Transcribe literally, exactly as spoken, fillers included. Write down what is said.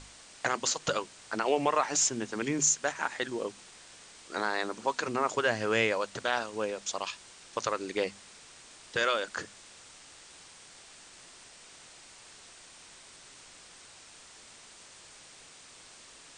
انا اتبسطت قوي. انا اول مره احس ان تمارين السباحه حلوه قوي. انا يعني بفكر ان انا اخدها هوايه واتبعها هوايه بصراحه الفتره اللي جايه. إنت ايه رايك؟